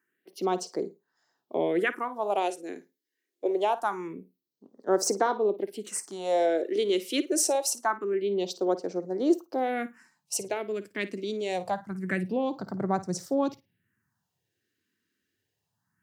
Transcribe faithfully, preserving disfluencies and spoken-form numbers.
тематикой. Я пробовала разные. У меня там всегда была практически линия фитнеса, всегда была линия, что вот я журналистка, всегда была какая-то линия, как продвигать блог, как обрабатывать фото.